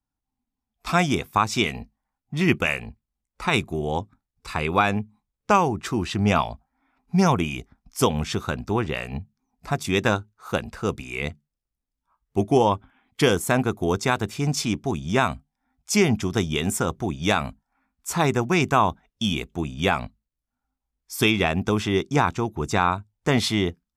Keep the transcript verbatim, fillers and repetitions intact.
他也发现日本、泰国、台湾到处是庙，庙里总是很多人，他觉得很特别。不过这三个国家的天气不一样，建筑的颜色不一样，菜的味道也不一样。虽然都是亚洲国家，但是